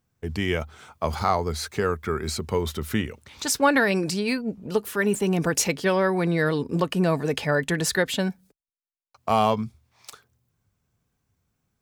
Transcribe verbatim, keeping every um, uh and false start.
idea of how this character is supposed to feel. Just wondering, do you look for anything in particular when you're looking over the character description? Um,